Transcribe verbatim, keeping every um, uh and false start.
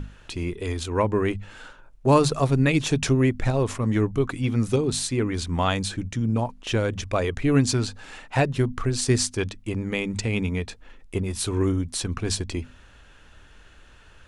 T A's robbery was of a nature to repel from your book even those serious minds who do not judge by appearances, had you persisted in maintaining it in its rude simplicity.